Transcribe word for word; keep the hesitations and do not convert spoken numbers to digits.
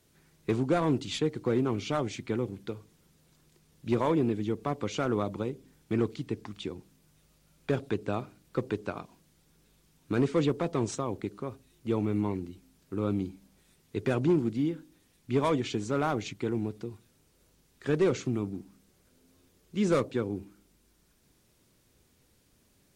E vous garantisce che qua non sa che lo ruto. Biroia ne veggio pas poscialo abre, me lo quitte putio. Perpeta, copetao. Ma ne foggia pas tant ça, che co, dia o me mandi, lo ami. E per bien vous dire, biroia che zola che lo moto. Credeo shunobu. Diso, Pierrot.